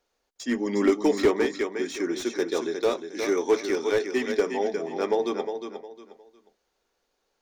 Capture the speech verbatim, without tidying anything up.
Si vous nous le confirmez, monsieur le secrétaire d'État, je retirerai évidemment mon amendement.